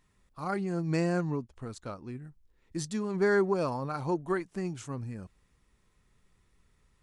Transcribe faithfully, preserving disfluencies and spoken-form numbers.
"Our young man," wrote the Prescott leader, "is doing very well, and I hope great things from him."